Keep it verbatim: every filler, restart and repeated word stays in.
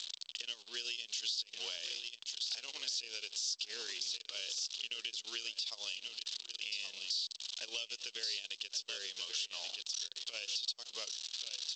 in a really interesting way. Really interesting I don't want to say that it's scary, but you know, it is really telling. You know, it is really and telling. I love at the very end. It gets very emotional. It gets very but to talk about but